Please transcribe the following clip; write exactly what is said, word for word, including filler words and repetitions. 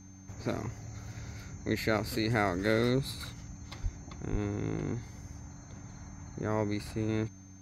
So we shall see how it goes. Um, y'all be seeing.